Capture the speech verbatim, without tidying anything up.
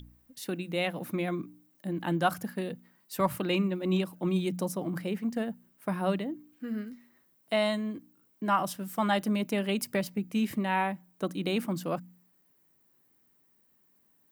solidaire of meer een aandachtige, zorgverlenende manier om je je tot de omgeving te verhouden. Mm-hmm. En nou, als we vanuit een meer theoretisch perspectief naar dat idee van zorg